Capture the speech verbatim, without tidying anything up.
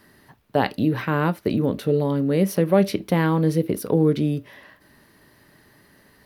that you have that you want to align with. So write it down as if it's already